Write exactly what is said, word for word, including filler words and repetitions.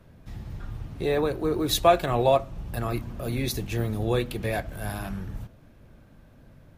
Yeah, we, we, we've spoken a lot, and I, I used it during the week about um,